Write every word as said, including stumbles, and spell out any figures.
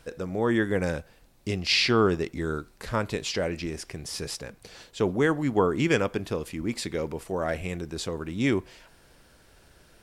the more you're going to ensure that your content strategy is consistent. So where we were, even up until a few weeks ago, before I handed this over to you,